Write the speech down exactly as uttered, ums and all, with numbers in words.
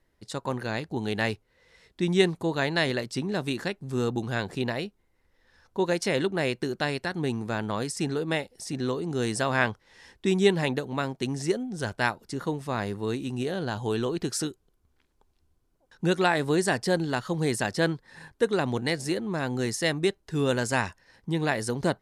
cho con gái của người này. Tuy nhiên, cô gái này lại chính là vị khách vừa bùng hàng khi nãy. Cô gái trẻ lúc này tự tay tát mình và nói xin lỗi mẹ, xin lỗi người giao hàng. Tuy nhiên, hành động mang tính diễn giả tạo chứ không phải với ý nghĩa là hối lỗi thực sự. Ngược lại với giả chân là không hề giả chân, tức là một nét diễn mà người xem biết thừa là giả nhưng lại giống thật.